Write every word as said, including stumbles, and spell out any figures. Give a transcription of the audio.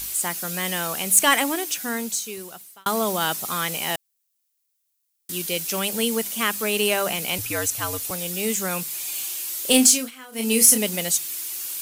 Sacramento. And Scott, I want to turn to a follow-up on a you did jointly with Cap Radio and N P R's California Newsroom into how the Newsom administration